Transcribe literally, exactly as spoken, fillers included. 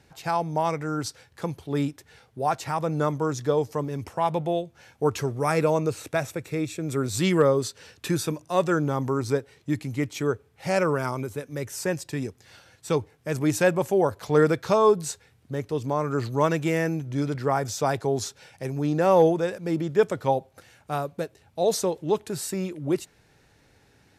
Watch how monitors complete. Watch how the numbers go from improbable or to right on the specifications or zeros to some other numbers that you can get your head around as it makes sense to you. So as we said before, clear the codes, make those monitors run again, do the drive cycles, and we know that it may be difficult, uh, but also look to see which